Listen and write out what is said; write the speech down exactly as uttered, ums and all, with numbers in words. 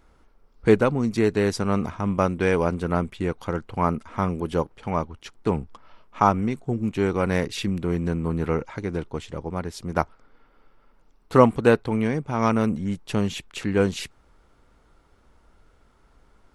회담 의지에 대해서는 한반도의 완전한 비핵화를 통한 항구적 평화 구축 등 한미 공조에 관해 심도 있는 논의를 하게 될 것이라고 말했습니다. 트럼프 대통령의 방안은 이천십칠 년 십